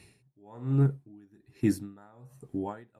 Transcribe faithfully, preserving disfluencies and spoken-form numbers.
One with his mouth wide open.